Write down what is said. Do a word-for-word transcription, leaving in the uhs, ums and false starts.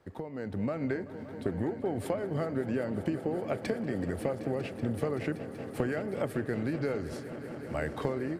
Comment Monday to a group of five hundred young people attending the First Washington Fellowship for Young African Leaders. My colleague